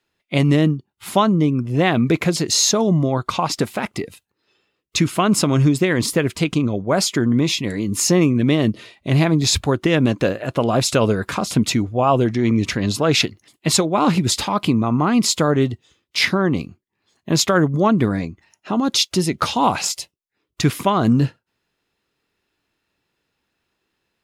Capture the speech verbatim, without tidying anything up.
and then funding them because it's so more cost effective to fund someone who's there instead of taking a Western missionary and sending them in and having to support them at the at the lifestyle they're accustomed to while they're doing the translation. And so while he was talking, my mind started churning and I started wondering, how much does it cost to fund